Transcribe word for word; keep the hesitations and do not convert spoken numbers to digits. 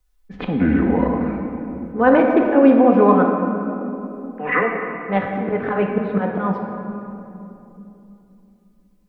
Bonjour. Mohamed, ah oui, bonjour. Bonjour. Merci d'être avec nous ce matin.